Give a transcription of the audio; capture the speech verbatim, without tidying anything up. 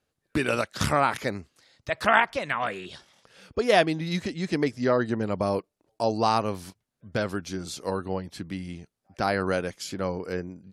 bit of the Kraken. The Kraken, oi. But yeah, I mean, you can you can make the argument about a lot of beverages are going to be diuretics, you know, and